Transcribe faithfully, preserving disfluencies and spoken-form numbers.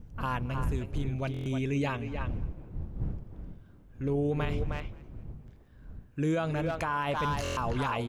อ่านหนังสือพิมพ์วันดีหรือยังรู้ไหมเรื่องนั้นกลายเป็นข่าวใหญ่